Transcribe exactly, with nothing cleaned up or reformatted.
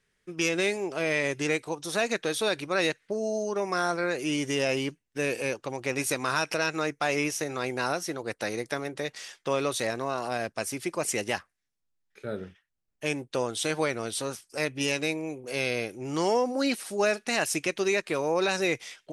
Vienen eh, directo, tú sabes que todo eso de aquí para allá es puro mar y de ahí, de, eh, como que dice, más atrás no hay países, no hay nada, sino que está directamente todo el océano eh, Pacífico hacia allá. Claro. Entonces, bueno, esos eh, vienen eh, no muy fuertes, así que tú digas que olas de